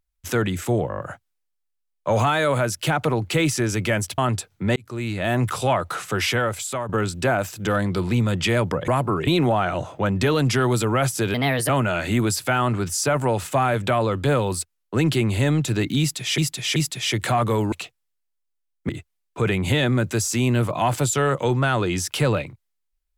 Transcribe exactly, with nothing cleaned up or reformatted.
thirty-four. Ohio has capital cases against Hunt, Makeley, and Clark for Sheriff Sarber's death during the Lima jailbreak robbery. Meanwhile, when Dillinger was arrested in Arizona, he was found with several five dollar bills linking him to the East, East, East Chicago, putting him at the scene of Officer O'Malley's killing.